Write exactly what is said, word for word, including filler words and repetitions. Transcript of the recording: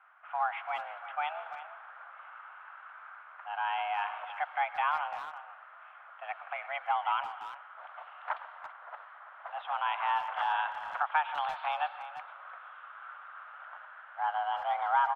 for Schwinn Twin that I uh, stripped right down and did a complete rebuild on. This one I had uh, professionally painted rather than doing a rattle